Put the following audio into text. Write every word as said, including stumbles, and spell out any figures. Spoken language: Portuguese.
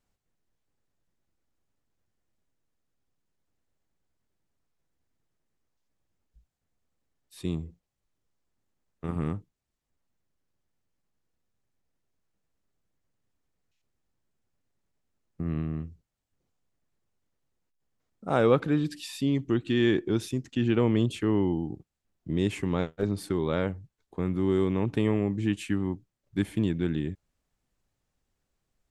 Sim. Aham. Hum. Ah, eu acredito que sim, porque eu sinto que geralmente eu mexo mais no celular quando eu não tenho um objetivo definido ali.